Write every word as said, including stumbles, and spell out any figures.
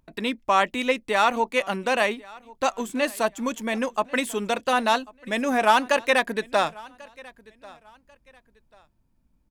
ਪਤਨੀ ਪਾਰਟੀ ਲਈ ਤਿਆਰ ਹੋ ਕੇ ਅੰਦਰ ਆਈ ਤਾਂ ਉਸਨੇ ਸੱਚਮੁੱਚ ਮੈਨੂੰ ਆਪਣੀ ਸੁੰਦਰਤਾ ਨਾਲ ਮੈਨੂੰ ਹੈਰਾਨ ਕਰਕੇ ਰੱਖ ਦਿੱਤਾ।